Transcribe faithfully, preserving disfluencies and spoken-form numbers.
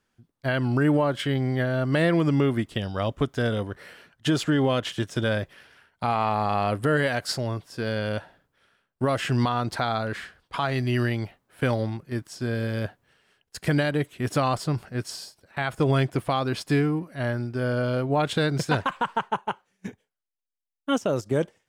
I'm rewatching uh, Man with a Movie Camera. I'll put that over. Just rewatched it today. Uh, very excellent uh, Russian montage, pioneering film. It's uh, it's kinetic. It's awesome. It's half the length of Father Stu, and uh, watch that instead. That sounds good.